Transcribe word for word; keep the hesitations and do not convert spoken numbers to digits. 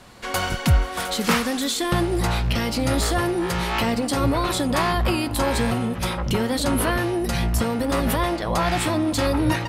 是丢胆之身，开尽人生，开尽超陌生的一座城，丢掉身份，从平淡凡将我的纯真。